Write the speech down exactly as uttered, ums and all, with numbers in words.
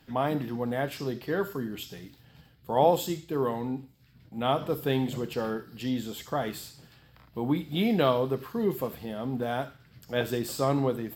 minded will naturally care for your state, for all seek their own, not the things which are Jesus Christ. But we ye know the proof of him, that as a son with a